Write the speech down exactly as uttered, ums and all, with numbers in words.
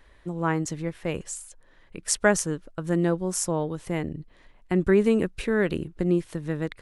the lines of your face, expressive of the noble soul within, and breathing of purity beneath the vivid